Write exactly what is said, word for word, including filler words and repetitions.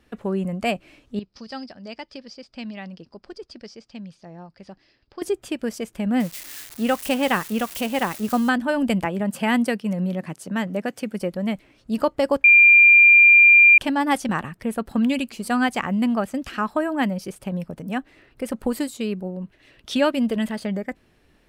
보이는데 이 부정적 네거티브 시스템이라는 게 있고 포지티브 시스템이 있어요. 그래서 포지티브 시스템은 이렇게 해라 이렇게 해라 이것만 허용된다 이런 제한적인 의미를 갖지만 네거티브 제도는 이것 빼고 이렇게만 하지 마라. 그래서 법률이 규정하지 않는 것은 다 허용하는 시스템이거든요. 그래서 보수주의 뭐 기업인들은 사실 내가